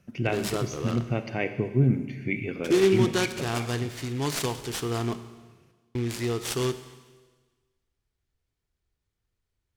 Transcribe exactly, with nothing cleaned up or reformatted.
Atlantis ist eine Partei berühmt für ihre توی این مدت که اولین فیلم ها ساخته شدن و زیاد شد